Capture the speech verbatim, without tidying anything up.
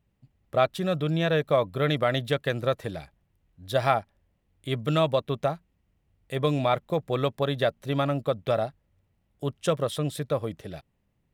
ପ୍ରାଚୀନ ଦୁନିଆର ଏକ ଅଗ୍ରଣୀ ବାଣିଜ୍ୟ କେନ୍ଦ୍ର ଥିଲା, ଯାହା ଇବ୍ନ ବତୁତା ଏବଂ ମାର୍କୋ ପୋଲୋ ପରି ଯାତ୍ରୀମାନଙ୍କ ଦ୍ୱାରା ଉଚ୍ଚ ପ୍ରଶଂସିତ ହୋଇଥିଲା ।